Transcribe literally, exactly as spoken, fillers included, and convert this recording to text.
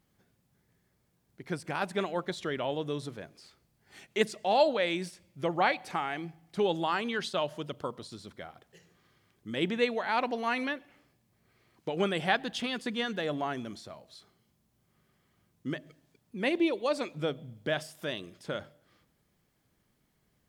Because God's going to orchestrate all of those events. It's always the right time to align yourself with the purposes of God. Maybe they were out of alignment, but when they had the chance again, they aligned themselves. Maybe it wasn't the best thing to